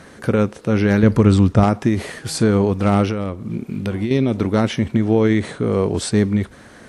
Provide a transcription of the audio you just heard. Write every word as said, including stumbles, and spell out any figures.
Krat ta želja po rezultatih se odraža drugje na drugačnih nivojih, osebnih.